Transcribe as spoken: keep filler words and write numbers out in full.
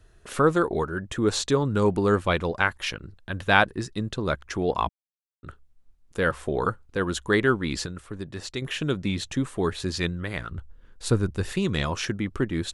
further ordered to a still nobler vital action, and that is intellectual opposition. Therefore, there was greater reason for the distinction of these two forces in man, so that the female should be produced